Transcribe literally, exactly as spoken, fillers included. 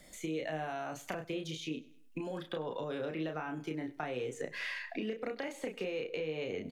sì, uh, strategici molto uh, rilevanti nel paese. Le proteste che eh,